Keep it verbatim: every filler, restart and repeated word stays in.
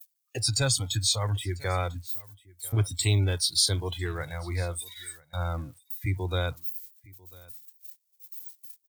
it's a testament to the sovereignty of God with the team that's assembled here right now. We have um, people that